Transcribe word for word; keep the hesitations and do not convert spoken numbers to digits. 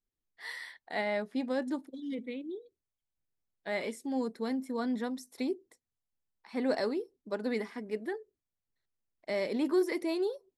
آه وفي برضه فيلم تاني آه اسمه واحد وعشرين جامب ستريت، حلو قوي برضه، بيضحك جدا. آه ليه جزء تاني